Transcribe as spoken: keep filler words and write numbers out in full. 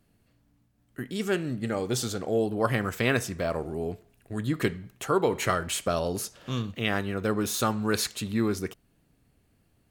Or even, you know, this is an old Warhammer Fantasy battle rule where you could turbocharge spells, mm. and, you know, there was some risk to you as the